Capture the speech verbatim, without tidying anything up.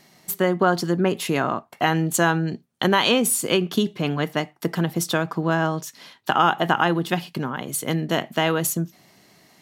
the world of the matriarch. And um, and that is in keeping with the, the kind of historical world that I, that I would recognise, in that there were some